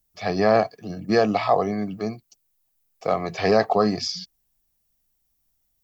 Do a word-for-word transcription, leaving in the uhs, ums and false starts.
متهيأ البيئة اللي حوالين البنت، تبقى متهيأ كويس.